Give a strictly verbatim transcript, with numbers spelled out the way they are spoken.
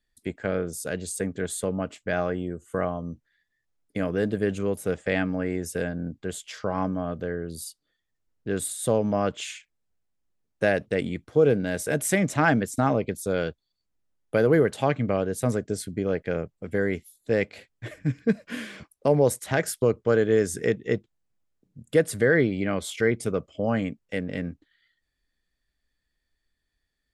because I just think there's so much value from, you know, the individual to the families, and there's trauma. There's, there's so much that, that you put in this. At the same time, it's not like it's a, by the way we're talking about it, it sounds like this would be like a, a very thick, almost textbook, but it is, it, it gets very, you know, straight to the point, and, and